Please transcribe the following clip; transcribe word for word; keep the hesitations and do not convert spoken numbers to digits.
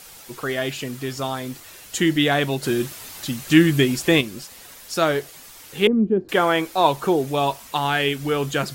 creation designed to be able to to do these things. So him just going, oh cool, well I will just